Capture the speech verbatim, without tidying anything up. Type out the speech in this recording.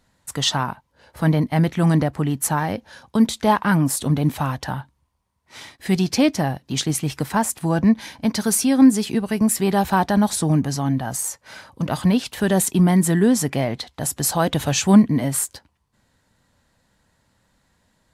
geschah, von den Ermittlungen der Polizei und der Angst um den Vater. Für die Täter, die schließlich gefasst wurden, interessieren sich übrigens weder Vater noch Sohn besonders. Und auch nicht für das immense Lösegeld, das bis heute verschwunden ist.